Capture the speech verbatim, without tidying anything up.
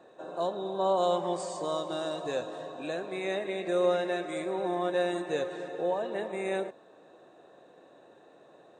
الله الصمد لم يلد ولم يولد ولم يكن